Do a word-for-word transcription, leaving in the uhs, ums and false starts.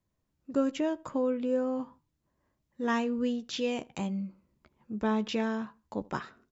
George Collyer Lai Weijie and Balraj Gopal